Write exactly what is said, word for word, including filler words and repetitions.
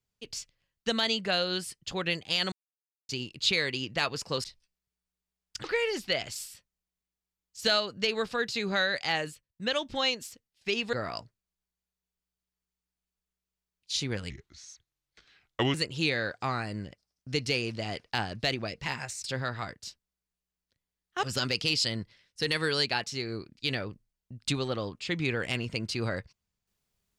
The money goes toward an animal charity that was closed. How great is this? So they refer to her as Middle Point's favorite girl. She really is. I wasn't here on the day that uh, Betty White passed to her heart. I was on vacation, so I never really got to, you know, do a little tribute or anything to her.